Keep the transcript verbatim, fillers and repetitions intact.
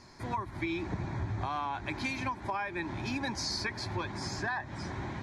four feet, uh, occasional five and even six foot sets.